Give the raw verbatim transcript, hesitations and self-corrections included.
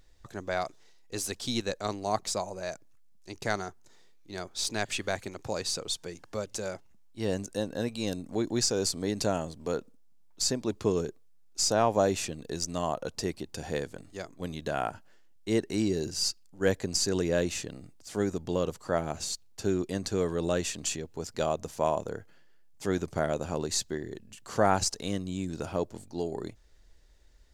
talking about is the key that unlocks all that and kind of, you know, snaps you back into place, so to speak. But uh, yeah, and, and and again, we we say this a million times, but simply put, salvation is not a ticket to heaven yeah. when you die. It is reconciliation through the blood of Christ to into a relationship with God the Father through the power of the Holy Spirit. Christ in you, the hope of glory.